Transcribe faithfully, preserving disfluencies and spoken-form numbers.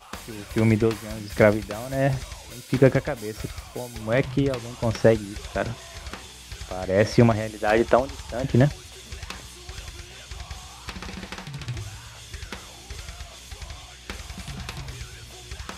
que o filme doze anos de escravidão, né? Fica com a cabeça, como é que alguém consegue isso, cara? Parece uma realidade tão distante, né?